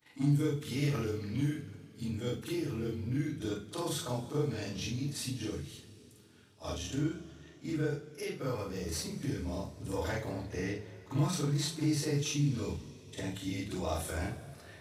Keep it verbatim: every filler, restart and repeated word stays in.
Inverpiere hem nu, inverpiere hem nu de toskampen en geniet si joli. Als deux, il veut épeurver simplement de raconter comment sur l'espèce chino, qui est tout à fin,